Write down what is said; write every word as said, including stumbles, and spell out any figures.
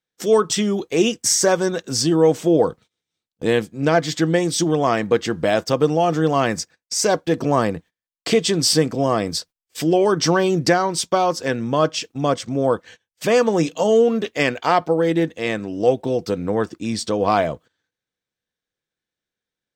four two eight seven zero four. And if not just your main sewer line, but your bathtub and laundry lines, septic line, kitchen sink lines, floor drain downspouts, and much, much more. Family owned and operated and local to Northeast Ohio.